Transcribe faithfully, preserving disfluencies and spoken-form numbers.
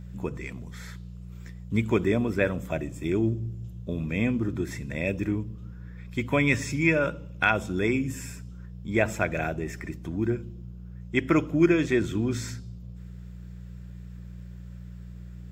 Nicodemos. Nicodemos era um fariseu, um membro do Sinédrio, que conhecia as leis e a Sagrada Escritura e procura Jesus